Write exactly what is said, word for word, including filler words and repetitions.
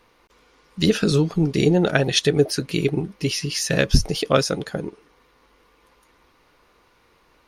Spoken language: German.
Wir versuchen, denen eine Stimme zu geben, die sich selbst nicht äußern können.